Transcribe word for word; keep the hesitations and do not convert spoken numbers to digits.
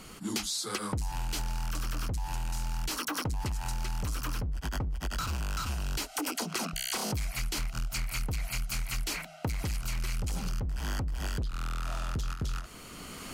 New sound.